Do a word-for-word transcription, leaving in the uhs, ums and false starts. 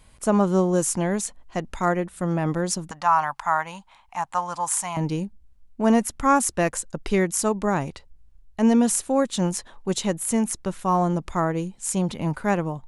Some of the listeners had parted from members of the Donner Party at the Little Sandy when its prospects appeared so bright, and the misfortunes which had since befallen the party seemed incredible.